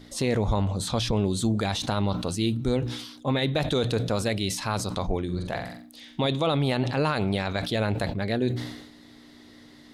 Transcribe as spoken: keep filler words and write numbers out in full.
célrohamhoz hasonló zúgás támadt az égből, amely betöltötte az egész házat, ahol ültek. Majd valamilyen lángnyelvek jelentek meg előtt,